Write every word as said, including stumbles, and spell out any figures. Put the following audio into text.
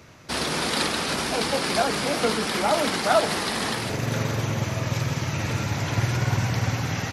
Oh, fucking hell, it's more than two hours as well.